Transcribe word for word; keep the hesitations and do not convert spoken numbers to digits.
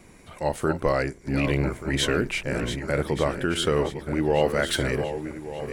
offered by leading research and medical doctors, so we were all vaccinated.